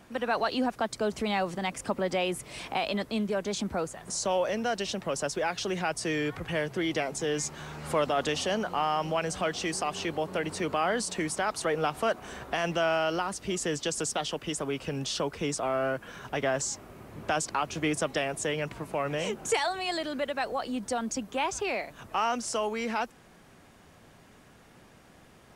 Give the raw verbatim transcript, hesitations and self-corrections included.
A bit about what you have got to go through now over the next couple of days uh, in, in the audition process. So in the audition process, we actually had to prepare three dances for the audition. Um, one is hard shoe, soft shoe, both thirty-two bars, two steps, right and left foot. And the last piece is just a special piece that we can showcase our, I guess, best attributes of dancing and performing. Tell me a little bit about what you've done to get here. Um, so we had